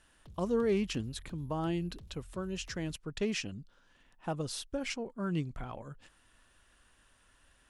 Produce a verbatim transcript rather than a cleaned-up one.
Other agents combined to furnish transportation have a special earning power